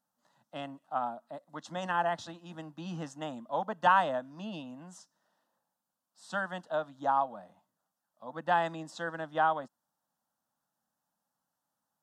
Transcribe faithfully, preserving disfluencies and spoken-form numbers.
and uh, which may not actually even be his name. Obadiah means servant of Yahweh. Obadiah means servant of Yahweh.